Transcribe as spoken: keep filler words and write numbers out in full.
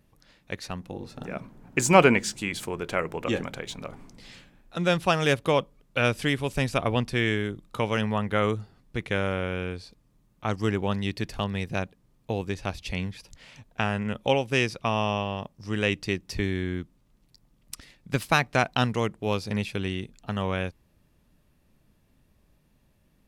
examples. And yeah, it's not an excuse for the terrible documentation, yeah. though. And then finally, I've got uh, three, four things that I want to cover in one go, because I really want you to tell me that all this has changed. And all of these are related to the fact that Android was initially an O S